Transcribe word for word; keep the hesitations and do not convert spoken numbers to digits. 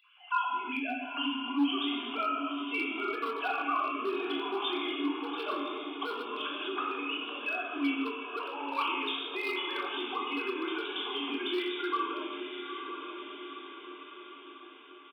Mira, incluso si jugamos siempre derrotamos desde que conseguí el grupo de hoy. Todos su mantenimiento gratuito. No olvides, te esperamos en cualquiera de nuestras disponibles.